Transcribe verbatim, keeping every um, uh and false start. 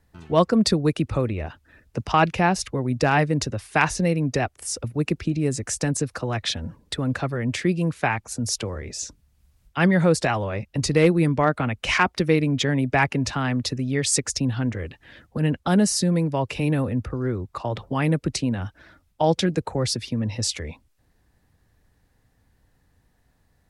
Welcome to Wikipedia, the podcast where we dive into the fascinating depths of Wikipedia's extensive collection to uncover intriguing facts and stories. I'm your host, Alloy, and today we embark on a captivating journey back in time to the year sixteen hundred, when an unassuming volcano in Peru called Huayna Putina altered the course of human history.